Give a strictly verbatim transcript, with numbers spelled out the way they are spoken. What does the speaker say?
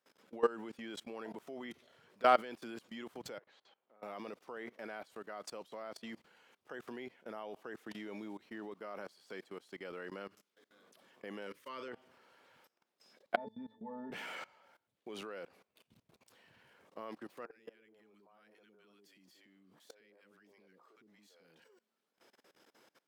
word with you this morning. Before we dive into this beautiful text, uh, I'm going to pray and ask for God's help. So I ask you, pray for me, and I will pray for you, and we will hear what God has to say to us together. Amen. Amen. Amen. Father, as this word was read, I'm confronted yet again with my inability to say everything that could be said.